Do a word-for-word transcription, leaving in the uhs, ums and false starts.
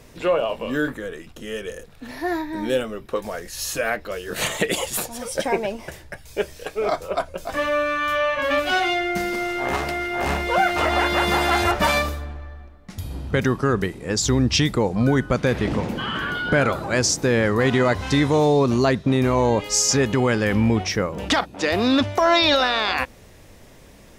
Enjoy, Alpha. You're gonna get it. And then I'm gonna put my sack on your face. Oh, that's charming. Pedro Kirby es un chico muy patético. Pero este radioactivo lightning se duele mucho. Captain Freeland!